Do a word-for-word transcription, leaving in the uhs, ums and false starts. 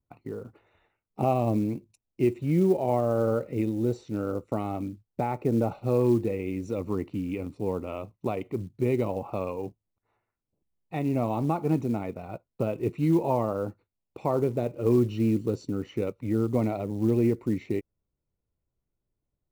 here. Um, if you are a listener from back in the Ho days of Ricky in Florida, like big ol' Ho, and you know, I'm not going to deny that, but if you are part of that O G listenership, you're going to really appreciate